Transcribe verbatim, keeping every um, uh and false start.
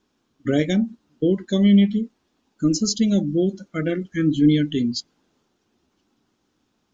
Dragon boat community consisting of both adult and junior teams.